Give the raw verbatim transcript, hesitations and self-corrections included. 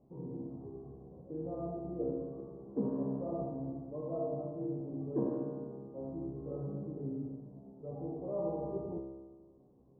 пятнадцать лет станции богатым наследником своих российских родителей, за то право уже